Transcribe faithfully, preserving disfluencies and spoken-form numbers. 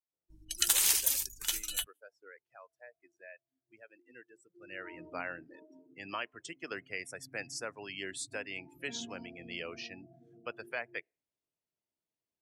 Professor at Caltech is that we have an interdisciplinary environment. In my particular case, I spent several years studying fish swimming in the ocean, but the fact that